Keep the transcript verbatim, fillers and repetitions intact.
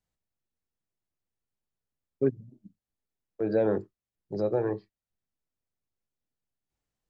Pois, pois é, mano. Exatamente.